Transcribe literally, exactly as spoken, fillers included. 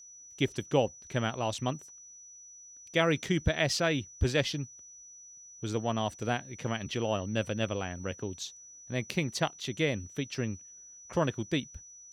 Gift of God, came out last month. Gary Cooper S A, Possession, was the one after that. It came out in July on Never Neverland Records. And then King Touch again, featuring Chronicle Deep,